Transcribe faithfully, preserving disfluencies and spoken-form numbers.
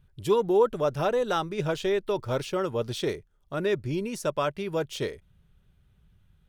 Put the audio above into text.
જો બોટ વધારે લાંબી હશે તો ઘર્ષણ વધશે અને ભીની સપાટી વધશે.